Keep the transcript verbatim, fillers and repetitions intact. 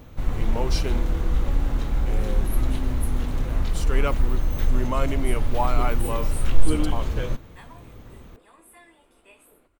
emotion and straight up re- reminding me of why I love to talk.